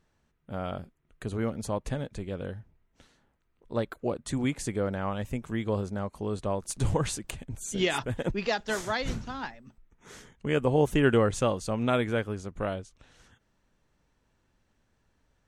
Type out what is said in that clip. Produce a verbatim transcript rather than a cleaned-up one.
because uh, we went and saw Tenet together. Like, what, two weeks ago now, and I think Regal has now closed all its doors again since Yeah, then. We got there right in time. We had the whole theater to ourselves, so I'm not exactly surprised.